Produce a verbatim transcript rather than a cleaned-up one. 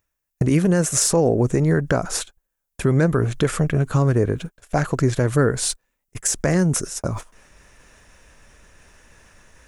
And even as the soul within your dust, through members different and accommodated, faculties diverse, expands itself,